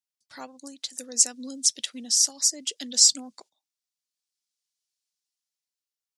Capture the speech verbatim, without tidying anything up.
probably to the resemblance between a sausage and a snorkel.